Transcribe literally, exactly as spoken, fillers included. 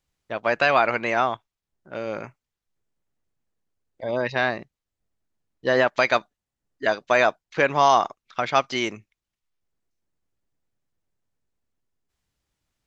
อยากไปไต้หวันคนเดียวเออเออใช่อยากอยากไปกับอยากไปกับเพื่อนพ่อเขาชอบจีน